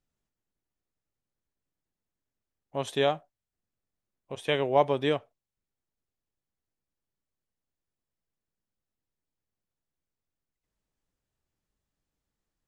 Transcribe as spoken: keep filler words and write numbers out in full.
Hostia, hostia, qué guapo, tío.